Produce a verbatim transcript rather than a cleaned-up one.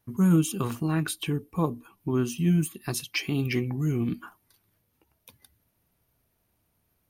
The Rose of Lancaster pub was used as a changing room.